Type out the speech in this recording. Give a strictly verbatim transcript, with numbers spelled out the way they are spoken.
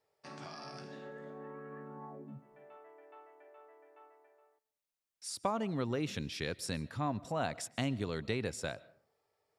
Spotting relationships in complex Angular dataset.